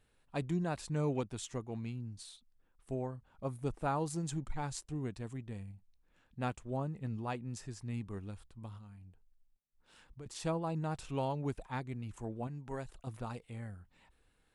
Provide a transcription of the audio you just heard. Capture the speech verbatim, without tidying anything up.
I do not know what the struggle means, for, of the thousands who pass through it every day, not one enlightens his neighbor left behind. But shall I not long with agony for one breath of thy air,